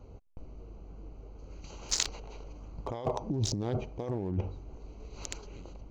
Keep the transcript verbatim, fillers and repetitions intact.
как узнать пароль